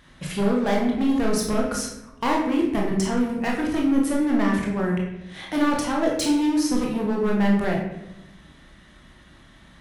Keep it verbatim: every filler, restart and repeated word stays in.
If you'll lend me those books, I'll read them and tell you everything that's in them afterward, and I'll tell it to you so that you will remember it.